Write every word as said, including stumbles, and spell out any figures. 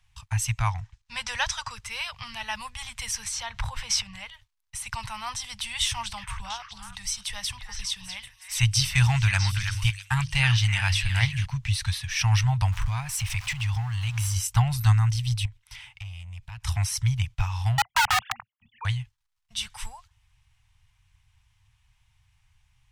à ses parents. Mais de l'autre côté, on a la mobilité sociale professionnelle. C'est quand un individu change d'emploi ou de situation professionnelle. C'est différent de la mobilité intergénérationnelle, du coup, puisque ce changement d'emploi s'effectue durant l'existence d'un individu et n'est pas transmis des parents. Vous voyez ? Du coup,